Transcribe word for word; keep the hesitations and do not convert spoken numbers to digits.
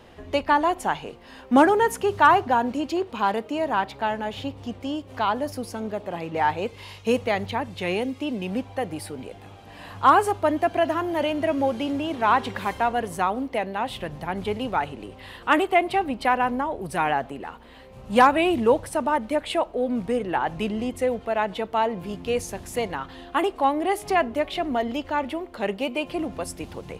ते कालाच आहे. म्हणूनच की काय गांधीजी भारतीय राजकारणाशी किती काल सुसंगत राहिले आहेत हे त्यांच्या जयंती निमित्त दिसून येतं. आज पंतप्रधान नरेंद्र मोदींनी राजघाटावर जाऊन त्यांना श्रद्धांजली वाहिली आणि त्यांच्या विचारांना उजाळा दिला. यावेळी लोकसभा अध्यक्ष ओम बिर्ला, दिल्लीचे उपराज्यपाल व्ही के सक्सेना आणि काँग्रेसचे अध्यक्ष मल्लिकार्जुन खरगे देखील उपस्थित होते.